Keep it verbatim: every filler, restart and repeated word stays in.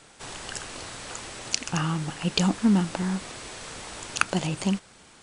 Um, I don't remember, but I think